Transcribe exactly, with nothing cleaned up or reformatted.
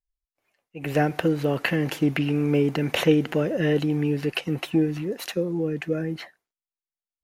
Examples are currently being made and played by early music enthusiasts worldwide.